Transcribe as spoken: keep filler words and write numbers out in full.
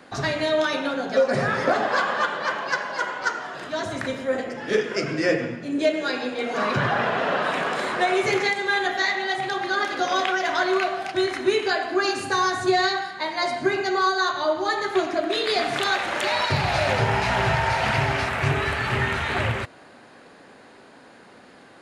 China wine, no, no, yours is different. Indian. Indian wine, Indian wine. Ladies and gentlemen, the fabulous, you know, we don't have to go all the way to Hollywood. We've got great stars here, and let's bring them all up. Our wonderful comedians for today.